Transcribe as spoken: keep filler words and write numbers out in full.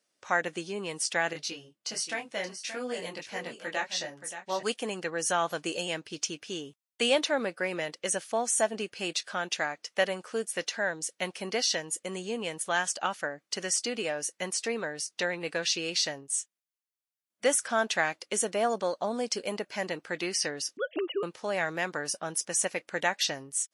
part of the Union's strategy to strengthen truly independent productions while weakening the resolve of the A M P T P. The interim agreement is a full seventy-page contract that includes the terms and conditions in the Union's last offer to the studios and streamers during negotiations. This contract is available only to independent producers who employ our members on specific productions.